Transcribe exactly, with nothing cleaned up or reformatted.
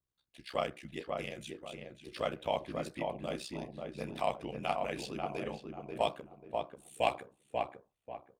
to try to get answers, to try to talk to these people nicely, then talk to them not nicely when they don't. Fuck them, fuck them, fuck them, fuck them, fuck them.